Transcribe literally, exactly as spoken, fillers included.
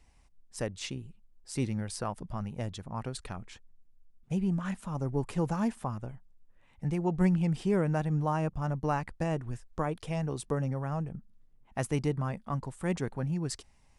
said she, seating herself upon the edge of Otto's couch. "Maybe my father will kill thy father, and they will bring him here and let him lie upon a black bed with bright candles burning around him, as they did my Uncle Frederick when he was killed."